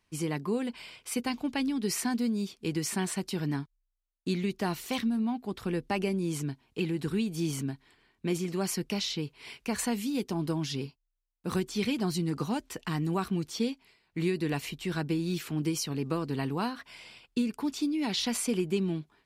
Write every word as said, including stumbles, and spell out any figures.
disait la Gaule, c'est un compagnon de saint Denis et de saint Saturnin. Il lutta fermement contre le paganisme et le druidisme, mais il doit se cacher, car sa vie est en danger. Retiré dans une grotte à Noirmoutier, lieu de la future abbaye fondée sur les bords de la Loire, il continue à chasser les démons,